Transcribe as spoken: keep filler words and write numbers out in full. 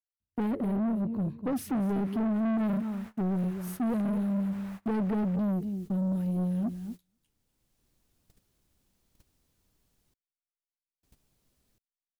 ẹ̀rí ọkàn, ó sì yẹ kí wọ́n máa hùwà sí ara wọn gẹ́gẹ́ bí ọmọ ìyá.